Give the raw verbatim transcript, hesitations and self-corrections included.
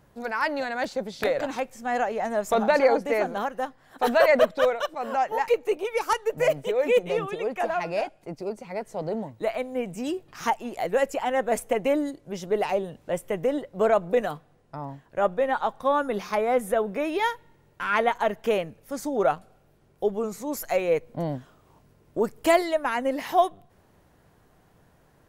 من عني وانا ماشيه في الشارع. ممكن حضرتك تسمعي رايي انا لو سمحتي؟ اتفضلي يا استاذه النهارده. اتفضلي يا دكتوره اتفضلي. ممكن تجيبي حد تاني. انت قلتي انت قلتي حاجات انت قلتي حاجات صادمه، لان دي حقيقه. دلوقتي انا بستدل مش بالعلم، بستدل بربنا. اه ربنا اقام الحياه الزوجيه على اركان في صوره وبنصوص ايات، واتكلم عن الحب